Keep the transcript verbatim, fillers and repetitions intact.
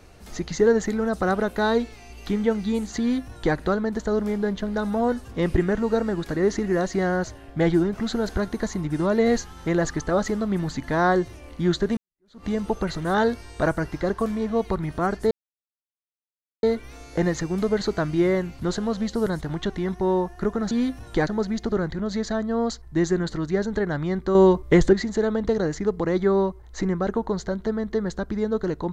Si quisiera decirle una palabra a Kai, Kim Jong-un sí, que actualmente está durmiendo en Cheongdam-mon, en primer lugar me gustaría decir gracias. Me ayudó incluso en las prácticas individuales en las que estaba haciendo mi musical, y usted invirtió su tiempo personal para practicar conmigo por mi parte. En el segundo verso también, nos hemos visto durante mucho tiempo, creo que nos sí, que nos hemos visto durante unos diez años, desde nuestros días de entrenamiento. Estoy sinceramente agradecido por ello, sin embargo constantemente me está pidiendo que le compre